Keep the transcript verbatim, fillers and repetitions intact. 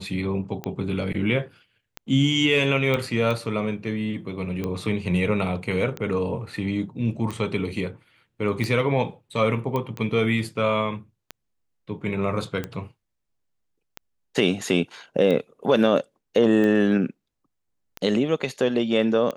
conocido un poco pues de la Biblia. Y en la universidad solamente vi, pues bueno, yo soy ingeniero, nada que ver, pero sí vi un curso de teología. Pero quisiera como saber un poco tu punto de vista, tu opinión al respecto. Sí, sí. Eh, bueno, el, el libro que estoy leyendo